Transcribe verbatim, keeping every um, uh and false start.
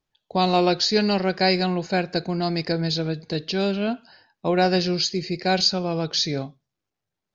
Quan l'elecció no recaiga en l'oferta econòmica més avantatjosa, haurà de justificar-se l'elecció.